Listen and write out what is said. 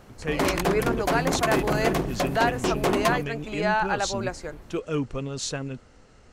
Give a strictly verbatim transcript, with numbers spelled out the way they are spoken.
eh, gobiernos locales para poder dar seguridad y tranquilidad a la población.